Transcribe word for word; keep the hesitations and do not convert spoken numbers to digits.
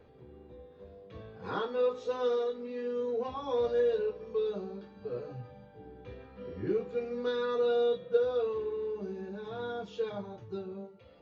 I know, son, you wanted a buck, but you can mount a doe, and I shot the